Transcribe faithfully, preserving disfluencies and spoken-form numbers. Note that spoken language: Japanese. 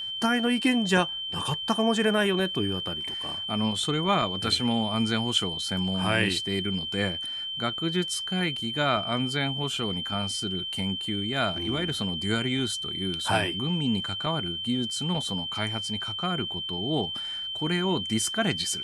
対の意見じゃなかったかもしれないよねというあたりとか。あのそれは私も安全保障を専門にしているので、はい、学術会議が安全保障に関する研究や、うん、いわゆるそのデュアルユースというその軍民に関わる技術のその開発に関わることをこれをディスカレッジする